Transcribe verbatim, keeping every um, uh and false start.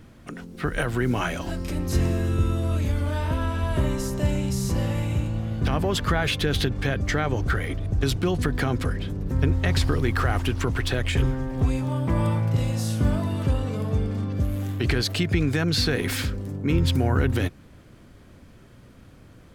for every mile. Tavo's crash-tested pet travel crate is built for comfort and expertly crafted for protection. Because keeping them safe means more adventure.